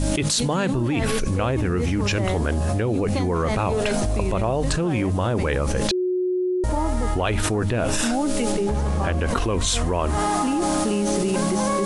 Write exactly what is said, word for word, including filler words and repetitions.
It's my belief neither of you gentlemen know what you are about, but I'll tell you my way of it. Life or death, and a close run. Please, please read this.